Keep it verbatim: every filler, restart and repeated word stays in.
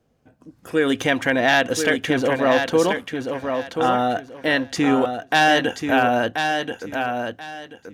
Clearly, Cam trying to add a start to his overall total, to his overall total, uh, and to uh, add to uh, add uh,